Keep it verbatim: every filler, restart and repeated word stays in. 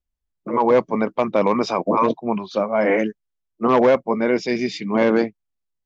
No me voy a poner pantalones aguados como los usaba él. No me voy a poner el seis diecinueve.